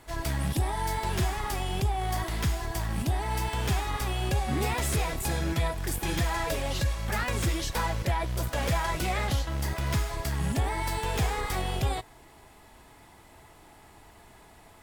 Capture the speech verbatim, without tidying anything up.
Мне сердце метко стреляешь, пронзишь, опять повторяешь.